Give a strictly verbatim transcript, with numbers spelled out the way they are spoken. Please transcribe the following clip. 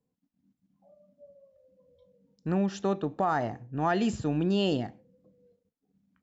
ну что тупая ну алиса умнее